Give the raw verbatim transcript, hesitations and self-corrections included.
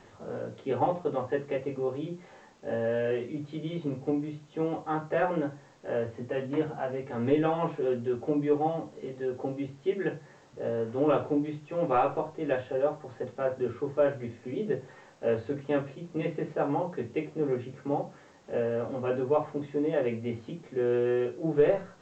euh, qui rentrent dans cette catégorie euh, utilisent une combustion interne, euh, c'est-à-dire avec un mélange de comburant et de combustible, euh, dont la combustion va apporter la chaleur pour cette phase de chauffage du fluide, euh, ce qui implique nécessairement que technologiquement, euh, on va devoir fonctionner avec des cycles ouverts